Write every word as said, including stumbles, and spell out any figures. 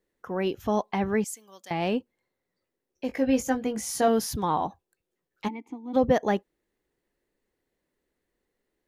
grateful every single day, it could be something so small. And it's a little bit like